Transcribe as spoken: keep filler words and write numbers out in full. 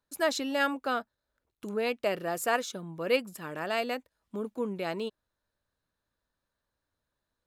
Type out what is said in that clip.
नाशिल्लें आमकां तुवें टॅर्रासार शंबरेक झाडां लायल्यांत म्हूण कुंड्यांनी.